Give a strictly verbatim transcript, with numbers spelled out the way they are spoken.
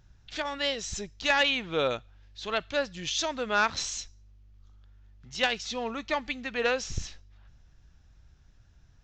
Fernandez qui arrive sur la place du Champ de Mars. Direction le camping de Bellos.